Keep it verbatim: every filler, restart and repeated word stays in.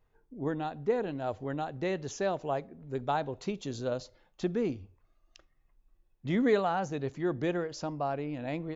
We're not dead enough. We're not dead to self like the Bible teaches us to be. Do you realize that if you're bitter at somebody and angry